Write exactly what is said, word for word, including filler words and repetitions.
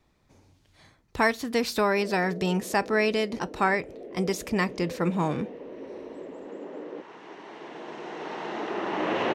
Parts of their stories are of being separated, apart, and disconnected from home.